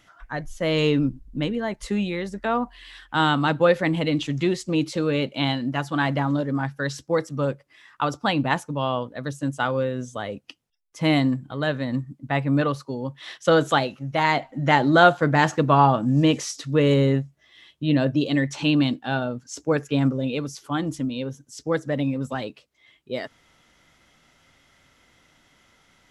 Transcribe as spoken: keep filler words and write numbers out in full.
I'd say maybe like two years ago. Um, my boyfriend had introduced me to it, and that's when I downloaded my first sports book. I was playing basketball ever since I was like ten, eleven, back in middle school. So it's like that, that love for basketball mixed with, you know, the entertainment of sports gambling. It was fun to me. It was sports betting. It was like, yeah.